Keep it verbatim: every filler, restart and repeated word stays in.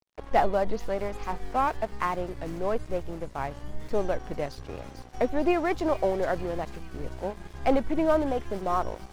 that legislators have thought of adding a noise-making device to alert pedestrians. If you're the original owner of your electric vehicle, and depending on the makes and models,